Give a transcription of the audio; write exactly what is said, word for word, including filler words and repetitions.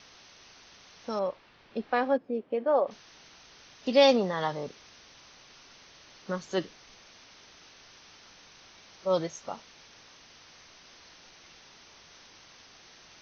そう。いっぱい欲しいけど、綺麗に並べる。まっすぐ。どうですか？